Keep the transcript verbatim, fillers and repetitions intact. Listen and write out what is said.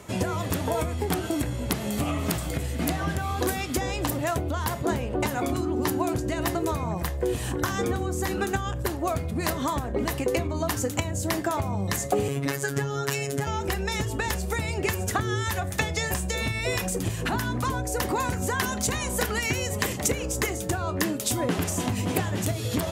I know a Saint Bernard who worked real hard, licking envelopes and answering calls. Here's a dog-eat dog and man's best friend gets tired of fetching sticks. I'll box some quotes, I'll chase some leads, teach this dog new tricks. You gotta take your